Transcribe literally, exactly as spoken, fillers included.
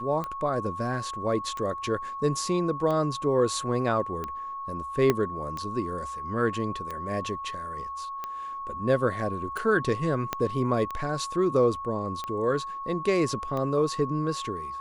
walked by the vast white structure, then seen the bronze doors swing outward, and the favored ones of the earth emerging to their magic chariots. But never had it occurred to him that he might pass through those bronze doors and gaze upon those hidden mysteries.